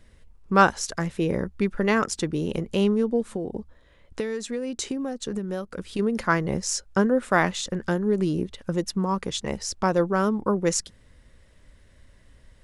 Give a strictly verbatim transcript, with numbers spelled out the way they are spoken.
must, I fear, be pronounced to be an amiable fool. There is really too much of the milk of human kindness, unrefreshed and unrelieved of its mawkishness by the rum or whiskey